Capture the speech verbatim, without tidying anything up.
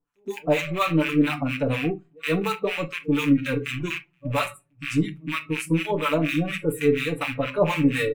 ಮತ್ತು ಐಜ್ವಾಲ್ ನಡುವಿನ ಅಂತರವು ಎಂಬತ್ತೊಂಬತ್ತು ಕಿಲೋಮೀಟರ್ ಇದ್ದು ಬಸ್, ಜೀಪ್ ಮತ್ತು ಸುಮೋಗಳ ನಿಯಮಿತ ಸೇವೆಗೆ ಸಂಪರ್ಕ ಹೊಂದಿದೆ.